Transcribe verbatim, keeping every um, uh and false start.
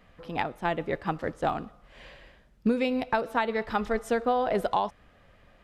working outside of your comfort zone. Moving outside of your comfort circle is also